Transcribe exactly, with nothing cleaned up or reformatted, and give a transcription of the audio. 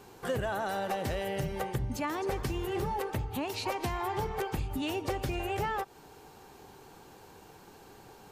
करार है। जानती हूँ है शरारत ये जो तेरा